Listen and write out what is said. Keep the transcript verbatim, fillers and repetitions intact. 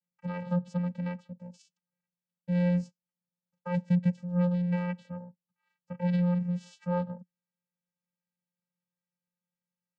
And I hope someone connects with this, is I think it's really natural for anyone who's struggled